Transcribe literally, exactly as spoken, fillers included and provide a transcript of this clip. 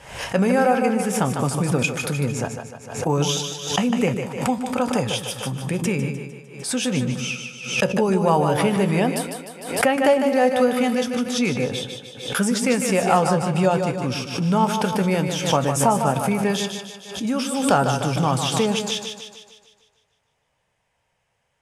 A maior organização de consumidores portuguesa. Hoje, em D E C ponto proteste ponto pt, sugerimos apoio ao arrendamento, quem tem direito a rendas protegidas, resistência aos antibióticos, novos tratamentos podem salvar vidas e os resultados dos nossos testes